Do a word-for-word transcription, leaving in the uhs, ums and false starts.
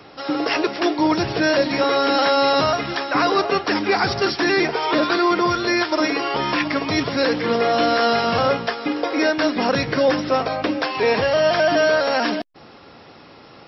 نحلف ونقول الثانية تعاود نطيح في عشق شتية يا ملون واللي مريض حكمني الفكرة يا من ظهري كومسة